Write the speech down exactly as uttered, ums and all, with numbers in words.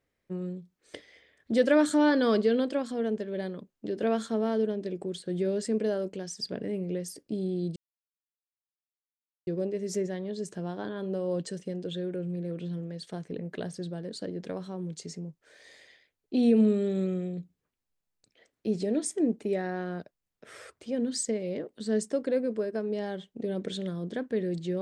Mm, yo trabajaba, no, yo no trabajaba durante el verano, yo trabajaba durante el curso. Yo siempre he dado clases, ¿vale? De inglés y yo con dieciséis años estaba ganando ochocientos euros, mil euros al mes fácil en clases, ¿vale? O sea, yo trabajaba muchísimo. Y, mm, y yo no sentía, uf, tío, no sé, ¿eh? O sea, esto creo que puede cambiar de una persona a otra, pero yo